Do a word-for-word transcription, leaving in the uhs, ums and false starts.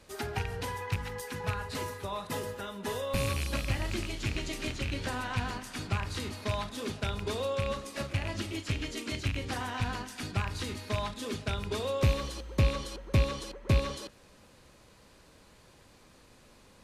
Bate forte o tambor, eu quero a tique tique tique tique tá. Bate forte o tambor, eu quero a tique tique tique tique tá. Bate forte o tambor.